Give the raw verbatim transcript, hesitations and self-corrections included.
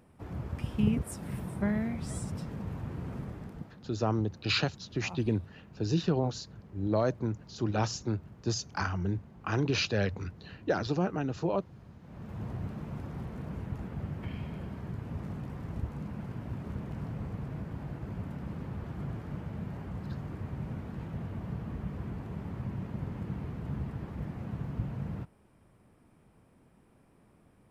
Pete's first. Zusammen mit geschäftstüchtigen Versicherungsleuten zu Lasten des armen Angestellten. Ja, soweit meine Vorort.